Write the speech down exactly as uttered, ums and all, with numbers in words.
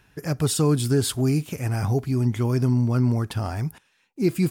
episodes this week, and I hope you enjoy them one more time. If you